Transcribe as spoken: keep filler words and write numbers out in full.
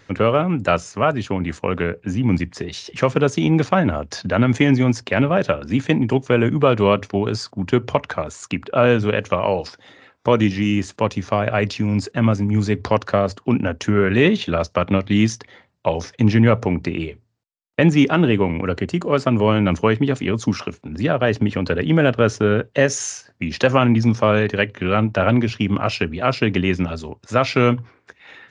Und Hörer, das war sie schon, die Folge siebenundsiebzig. Ich hoffe, dass sie Ihnen gefallen hat. Dann empfehlen Sie uns gerne weiter. Sie finden die Druckwelle überall dort, wo es gute Podcasts gibt. Also etwa auf Podigy, Spotify, iTunes, Amazon Music, Podcast und natürlich, last but not least, auf ingenieur punkt de. Wenn Sie Anregungen oder Kritik äußern wollen, dann freue ich mich auf Ihre Zuschriften. Sie erreichen mich unter der E-Mail-Adresse s, wie Stefan in diesem Fall, direkt daran geschrieben, Asche wie Asche, gelesen also Sasche,